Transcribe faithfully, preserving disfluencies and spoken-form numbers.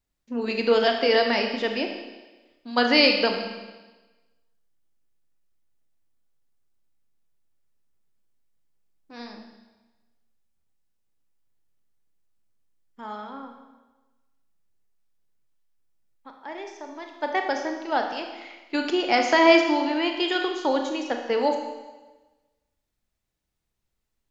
Movie की दो हज़ार तेरह में आई थी जब ये। मजे एकदम। हम्म। हाँ। हाँ, अरे समझ पता है पसंद क्यों आती है? क्योंकि ऐसा है इस मूवी में कि जो तुम सोच नहीं सकते वो।